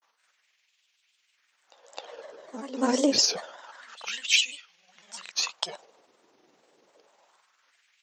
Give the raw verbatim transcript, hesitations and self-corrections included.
алиса включи мультики